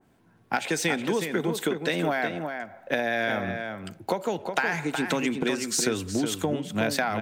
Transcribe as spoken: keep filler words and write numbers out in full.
Acho que assim, Acho duas que, assim, perguntas duas que eu tenho, que eu tenho é, é, é qual que é o target, é o target então de empresas que vocês buscam, buscam né? Assim, ah,